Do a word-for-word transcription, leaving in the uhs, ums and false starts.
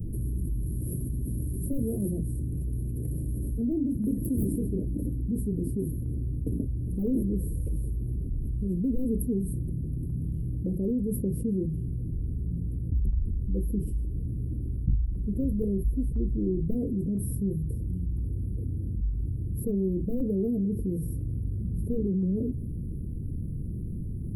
several others. And then this big thing is here. This is the shoe. I use this as big as it is, but I use this for shooting the fish. Because the fish which we buy is not sealed. So we buy the one which is still in the oil.